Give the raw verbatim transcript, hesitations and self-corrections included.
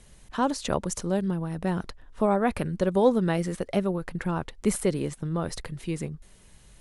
Hardest job was to learn my way about, for I reckon that of all the mazes that ever were contrived, this city is the most confusing.